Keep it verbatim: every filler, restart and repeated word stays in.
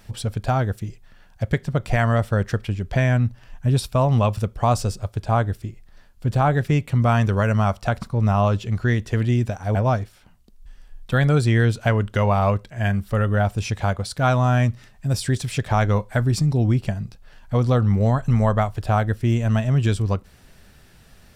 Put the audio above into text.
of photography. I picked up a camera for a trip to Japan. I just fell in love with the process of photography. Photography combined the right amount of technical knowledge and creativity that I life. During those years, I would go out and photograph the Chicago skyline and the streets of Chicago every single weekend. I would learn more and more about photography, and my images would look